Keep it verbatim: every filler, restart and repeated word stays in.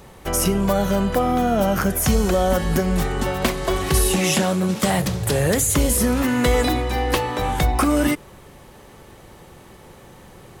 Сен маған бақыт сыйладың, сүй жаным тәтті сезіммен.